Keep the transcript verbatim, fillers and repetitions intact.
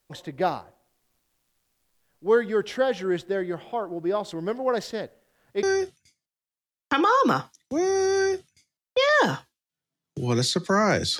to God. Where your treasure is, there your heart will be also. Remember what I said. It- Her mama. What? Yeah. What a surprise.